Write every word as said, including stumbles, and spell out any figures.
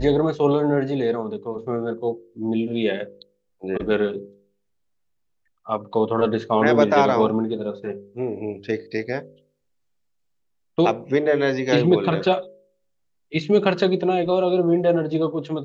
जी अगर मैं solar energy ले रहा हूँ, देखो उसमें मेरे को मिल रही है, जी। अगर आपको थोड़ा डिस्काउंट मैं भी मिल बता जाएगा रहा हूँ। गवर्नमेंट की तरफ से, हम्म हम्म ठीक ठीक है। तो आप विंड एनर्जी का ही इसमें बोल रहे हो। खर्चा इसमें खर्चा कितना आएगा, और अगर विंड एनर्जी का कुछ